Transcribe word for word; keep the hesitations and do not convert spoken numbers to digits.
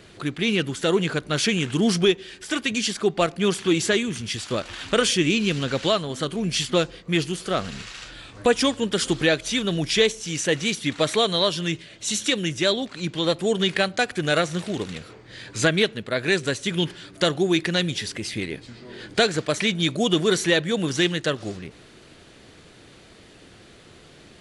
Укрепление двусторонних отношений, дружбы, стратегического партнерства и союзничества, расширение многопланового сотрудничества между странами. Подчеркнуто, что при активном участии и содействии посла налажены системный диалог и плодотворные контакты на разных уровнях. Заметный прогресс достигнут в торгово-экономической сфере. Так, за последние годы выросли объемы взаимной торговли.